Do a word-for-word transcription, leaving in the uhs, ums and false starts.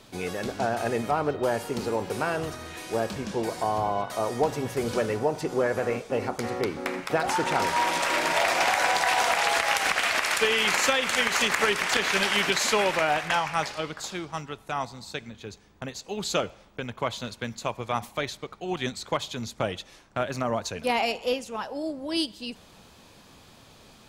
In an, uh, an environment where things are on demand, where people are uh, wanting things when they want it, wherever they, they happen to be. That's the challenge. The Save B B C Three petition that you just saw there now has over two hundred thousand signatures, and it's also been the question that's been top of our Facebook audience questions page. Uh, isn't that right, Tina? Yeah, it is right. All week you've